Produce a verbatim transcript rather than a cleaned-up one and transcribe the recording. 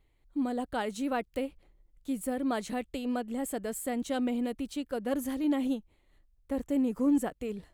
मला काळजी वाटते की जर माझ्या टीममधल्या सदस्यांच्या मेहनतीची कदर झाली नाही तर ते निघून जातील.